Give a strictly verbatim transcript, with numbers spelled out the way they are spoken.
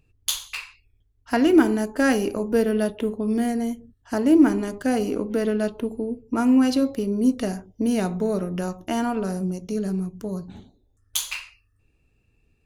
Halima Nakai obedo latuko mene Halima Nakai obedo latuko ma ngweco pi mita mia aboro dok en oloyo midila mapol